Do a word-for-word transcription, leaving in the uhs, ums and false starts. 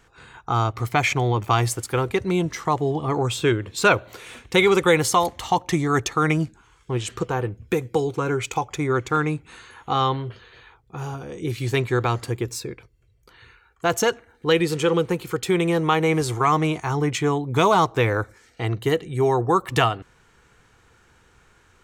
uh, professional advice that's going to get me in trouble or, or sued. So take it with a grain of salt. Talk to your attorney. Let me just put that in big, bold letters. Talk to your attorney um, uh, if you think you're about to get sued. That's it. Ladies and gentlemen, thank you for tuning in. My name is Rami Alijil. Go out there and get your work done.